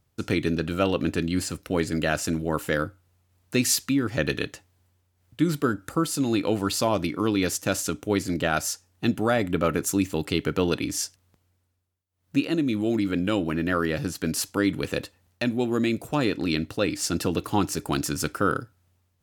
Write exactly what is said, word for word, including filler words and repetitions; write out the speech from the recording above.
participate in the development and use of poison gas in warfare. They spearheaded it. Duesberg personally oversaw the earliest tests of poison gas and bragged about its lethal capabilities. The enemy won't even know when an area has been sprayed with it, and will remain quietly in place until the consequences occur.